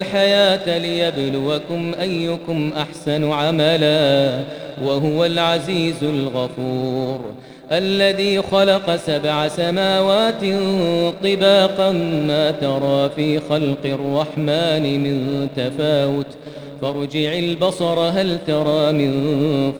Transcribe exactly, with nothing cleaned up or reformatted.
الحياة ليبلوكم أيكم أحسن عملا وهو العزيز الغفور الذي خلق سبع سماوات طباقا ما ترى في خلق الرحمن من تفاوت فارجع البصر هل ترى من